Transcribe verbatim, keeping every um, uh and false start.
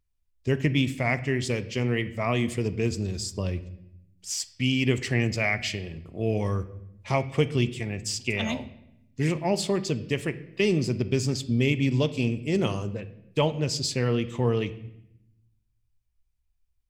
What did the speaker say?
There could be factors that generate value for the business, like speed of transaction or how quickly can it scale. Okay. There's all sorts of different things that the business may be looking in on that don't necessarily correlate